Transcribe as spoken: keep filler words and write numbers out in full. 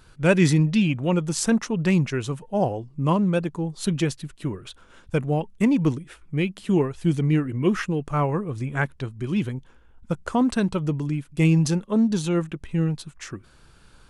That is indeed one of the central dangers of all non-medical suggestive cures, that while any belief may cure through the mere emotional power of the act of believing, the content of the belief gains an undeserved appearance of truth.